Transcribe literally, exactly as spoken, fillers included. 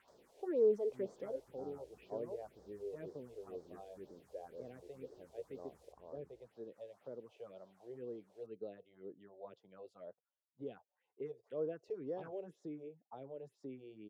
Corey was interested. All you have to do is and I think I think it's I think it's an, an incredible show, and I'm really really glad you you're watching Ozark. Yeah. If, oh, that too. Yeah. I want to see. I want to see